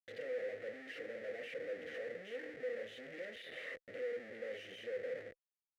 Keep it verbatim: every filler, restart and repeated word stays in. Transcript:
de la península de Baixa Califòrnia, de les illes Red Mesa.